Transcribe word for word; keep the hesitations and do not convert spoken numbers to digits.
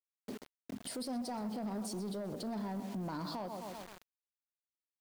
出现这样票房奇迹之后，我真的还蛮好